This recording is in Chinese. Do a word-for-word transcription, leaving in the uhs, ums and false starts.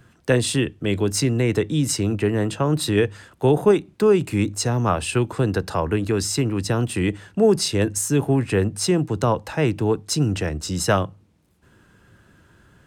但是美国境内的疫情仍然猖獗，国会对于加码纾困的讨论又陷入僵局，目前似乎仍见不到太多进展迹象。